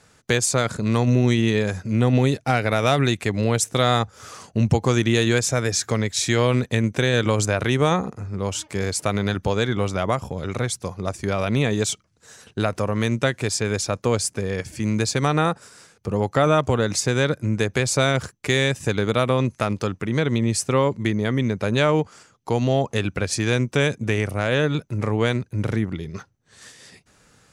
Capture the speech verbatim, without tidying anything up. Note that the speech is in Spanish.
Pesaj no muy, eh, no muy agradable y que muestra un poco, diría yo, esa desconexión entre los de arriba, los que están en el poder, y los de abajo, el resto, la ciudadanía. Y es la tormenta que se desató este fin de semana, provocada por el Seder de Pesaj que celebraron tanto el primer ministro Benjamin Netanyahu como el presidente de Israel, Reuven Rivlin.